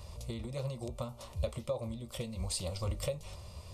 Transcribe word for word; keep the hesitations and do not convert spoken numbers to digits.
Et le dernier groupe, hein, la plupart ont mis l'Ukraine, et moi aussi, hein, je vois l'Ukraine.